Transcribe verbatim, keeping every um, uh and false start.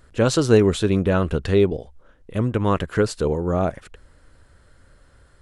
Just as they were sitting down to table, M. de Monte Cristo arrived.